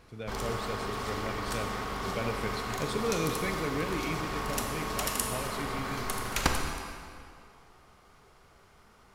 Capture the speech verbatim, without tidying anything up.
to their processes from, like you said, the benefits. And some of those things are really easy to complete, right? The policies easy